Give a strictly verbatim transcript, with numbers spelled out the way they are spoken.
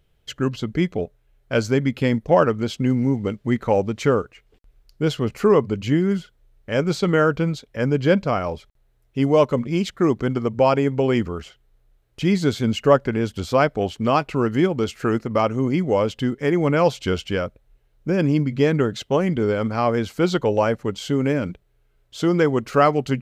groups of people as they became part of this new movement we call the church. This was true of the Jews and the Samaritans and the Gentiles. He welcomed each group into the body of believers. Jesus instructed his disciples not to reveal this truth about who he was to anyone else just yet. Then he began to explain to them how his physical life would soon end. Soon they would travel to